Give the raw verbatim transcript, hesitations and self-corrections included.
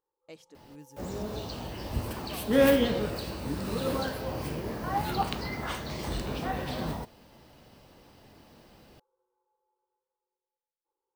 Echte böse.